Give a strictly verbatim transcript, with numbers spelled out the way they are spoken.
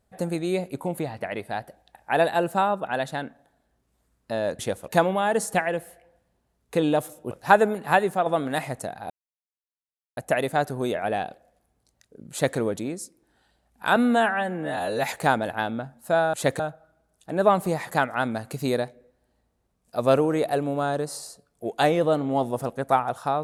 التنفيذية يكون فيها تعريفات على الألفاظ علشان آه شفر كممارس تعرف كل لفظ. هذا من هذه فرضا من ناحية التعريفات وهي على بشكل وجيز. أما عن الأحكام العامة فشكل النظام فيها أحكام عامة كثيرة ضروري الممارس وأيضا موظف القطاع الخاص